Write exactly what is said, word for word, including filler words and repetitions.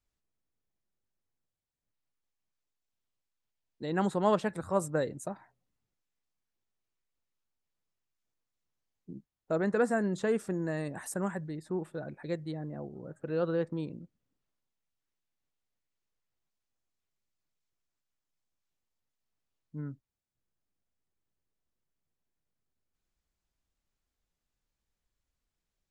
لانها مصممه بشكل خاص باين، صح؟ طب انت مثلا شايف ان احسن واحد بيسوق في الحاجات دي يعني، او في الرياضه ديت، مين؟ امم.